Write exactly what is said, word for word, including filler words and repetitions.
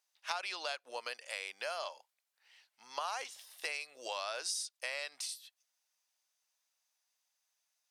How do you let woman A know? My thing was, and